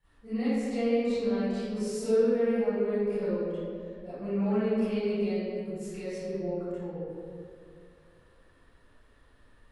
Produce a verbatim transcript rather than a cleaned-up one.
The next day and night he was so very hungry and cold that when morning came again he could scarcely walk at all.